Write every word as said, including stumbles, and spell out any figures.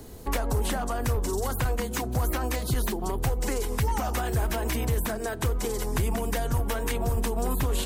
Takushaba nobe wasange chupu wasange chiso makope. Babanda bandire sana tote. Imunda luba ndi mundu munso